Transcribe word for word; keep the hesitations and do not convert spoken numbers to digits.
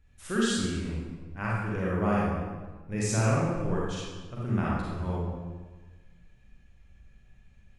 First evening after their arrival, they sat on the porch of the mountain home.